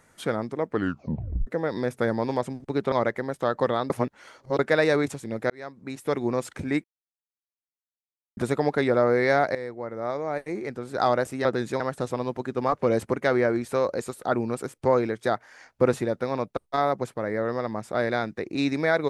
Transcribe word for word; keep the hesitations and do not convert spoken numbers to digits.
Excelente la película. Que me, me está llamando más un poquito ahora que me estaba acordando. Fue no fue que la haya visto, sino que habían visto algunos clics. Entonces como que yo la había eh, guardado ahí. Entonces ahora sí ya la atención me está sonando un poquito más. Pero es porque había visto esos algunos spoilers ya. Pero si la tengo anotada, pues para ir a verla más adelante. Y dime algo.